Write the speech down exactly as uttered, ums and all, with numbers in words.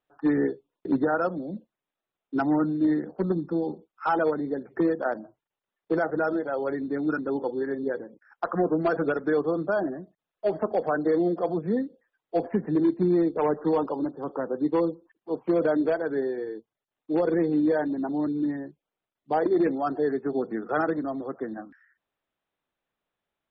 ijaaramu namoonni hundumtuu haala waliigalteedhaan ilaa filaameedhaan waliin deemuu danda'uu qabu jedhanii yaadan. Akka mootummaa isa darbee otoo hin taane obsa qofaan deemuu qabuu fi obsis limitii qabachuu waan qabu natti fakkaata. Because obsi yoo daangaa dhabe warri hiyyaan namoonni baay'ee deemu waan ta'eef jechuudha. Kan arginu amma fakkeenyaaf.